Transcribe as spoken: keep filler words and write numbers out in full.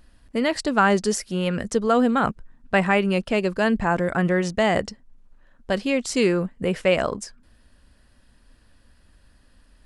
They next devised a scheme to blow him up by hiding a keg of gunpowder under his bed. But here, too, they failed.